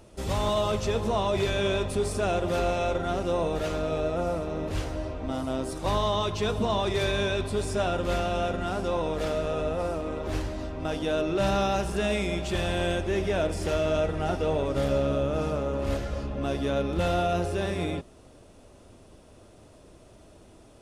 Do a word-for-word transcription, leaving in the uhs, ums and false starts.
خاک پای تو سرور ندارم، من از خاک پای تو سرور ندارم، مگر لحظه ای که دگر سر ندارم، مگر لحظه ای